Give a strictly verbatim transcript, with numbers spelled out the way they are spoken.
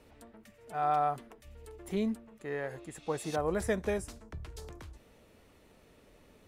uh, teen, que aquí se puede decir adolescentes,